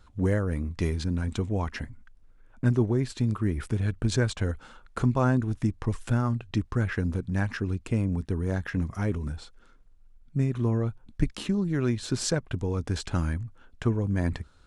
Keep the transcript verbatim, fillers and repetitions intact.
wearing days and nights of watching, and the wasting grief that had possessed her, combined with the profound depression that naturally came with the reaction of idleness, made Laura peculiarly susceptible at this time to romantic